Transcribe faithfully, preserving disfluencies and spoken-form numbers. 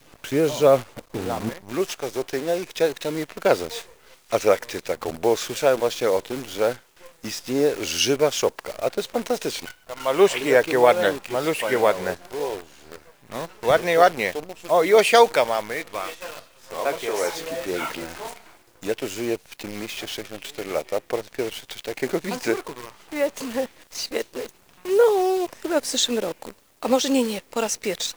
Przyjeżdża wnuczka z Otynia i chcia, chciałem jej pokazać atrakcję taką, bo słyszałem właśnie o tym, że istnieje żywa szopka, a to jest fantastyczne. Tam maluszki jakie, jakie ładne, maluszki wspaniałe. Ładne. Boże. No, ładnie, ładnie. O, i osiołka mamy dwa. Takie ołeczki piękne. Ja tu żyję w tym mieście sześćdziesiąt cztery lata, po raz pierwszy coś takiego widzę. Świetne, świetne. No, chyba w zeszłym roku. A może nie, nie, po raz pierwszy.